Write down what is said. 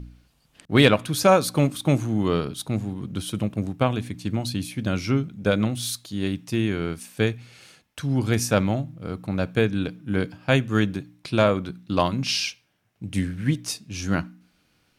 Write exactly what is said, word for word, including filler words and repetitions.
Oui, alors tout ça, ce qu'on, ce qu'on vous, euh, ce qu'on vous, de ce dont on vous parle, effectivement, c'est issu d'un jeu d'annonces qui a été euh, fait tout récemment, euh, qu'on appelle le Hybrid Cloud Launch du huit juin.